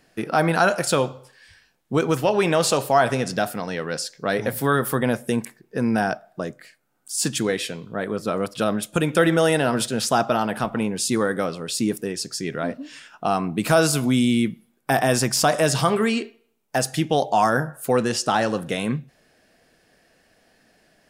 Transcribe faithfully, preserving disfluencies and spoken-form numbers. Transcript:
I mean, I, so with, with what we know so far, I think it's definitely a risk, right? Mm-hmm. If we're if we're gonna think in that like situation, right? With, with I'm just putting thirty million and I'm just gonna slap it on a company and see where it goes or see if they succeed, right? Mm-hmm. Um, because we as excited as hungry as people are for this style of game,